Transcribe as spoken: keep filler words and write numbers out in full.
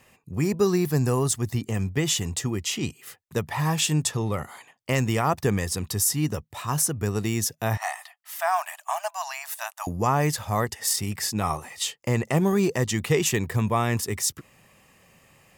We believe in those with the ambition to achieve, the passion to learn, and the optimism to see the possibilities ahead. Founded on a belief that the wise heart seeks knowledge, and Emory Education combines experience.